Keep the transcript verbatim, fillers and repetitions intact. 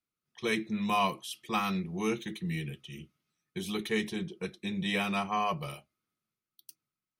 Clayton Mark's planned worker community is located at Indiana Harbor.